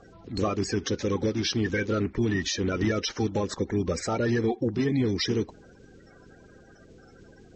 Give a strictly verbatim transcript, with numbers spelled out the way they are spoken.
dvadesetčetvorogodišnji Vedran Puljić, navijač fudbalskog kluba Sarajevo, ubijen je u širok